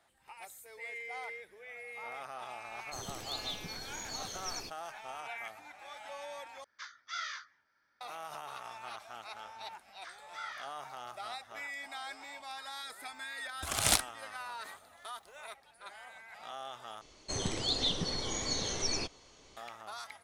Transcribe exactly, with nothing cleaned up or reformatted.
हंसते हुए दादी नानी वाला समय याद रखिएगा।